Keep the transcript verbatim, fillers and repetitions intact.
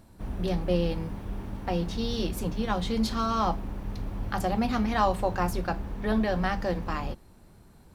เบี่ยงเบนไปที่สิ่งที่เราชื่นชอบอาจจะได้ไม่ทำให้เราโฟกัสอยู่กับเรื่องเดิมมากเกินไป